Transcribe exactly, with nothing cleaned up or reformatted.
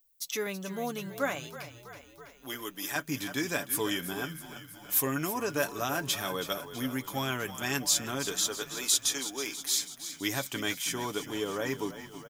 during the morning break. We would be happy to do that for you, ma'am. For an order that large, however, we require advance notice of at least two weeks. We have to make sure that we are able